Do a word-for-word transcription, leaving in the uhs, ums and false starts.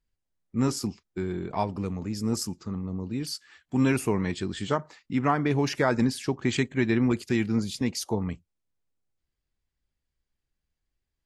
nasıl e, algılamalıyız, nasıl tanımlamalıyız? Bunları sormaya çalışacağım. İbrahim Bey hoş geldiniz. Çok teşekkür ederim. Vakit ayırdığınız için eksik olmayın.